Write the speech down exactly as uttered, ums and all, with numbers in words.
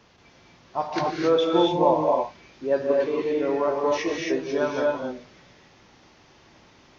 After the First World War, he advocated a rapprochement with Germany.